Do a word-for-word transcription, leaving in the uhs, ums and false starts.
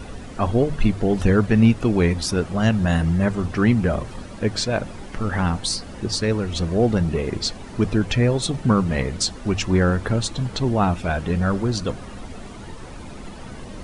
A whole people there beneath the waves that landman never dreamed of, except, perhaps, the sailors of olden days, with their tales of mermaids, which we are accustomed to laugh at in our wisdom.